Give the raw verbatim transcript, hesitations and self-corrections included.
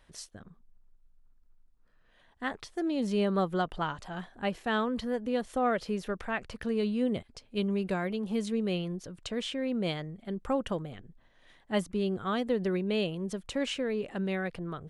them. At the Museum of La Plata, I found that the authorities were practically a unit in regarding his remains of tertiary men and proto-men as being either the remains of tertiary American monkeys